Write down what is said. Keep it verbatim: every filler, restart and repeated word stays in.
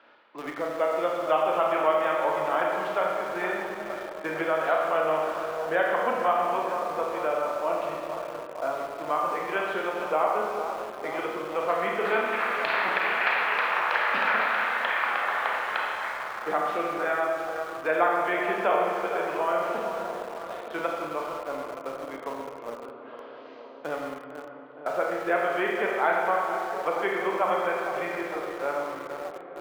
Also wie Konstanze das gesagt hat, haben die Räume ja im Originalzustand gesehen, den wir dann erstmal noch mehr kaputt machen mussten, um das wieder ordentlich äh, zu machen. Ingrid, schön, dass du da bist. Ingrid ist unsere Vermieterin. Wir haben schon einen sehr, sehr langen Weg hinter uns mit den Räumen. Schön, dass du noch ähm, dazu gekommen bist heute. Ähm, das hat mich sehr bewegt jetzt einfach, was wir gesungen haben im letzten Lied, dieses ähm,